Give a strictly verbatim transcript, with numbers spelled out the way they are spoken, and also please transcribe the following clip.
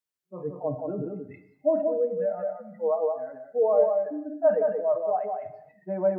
the responsibility. Fortunately, there are people out there who are sympathetic to our plight. They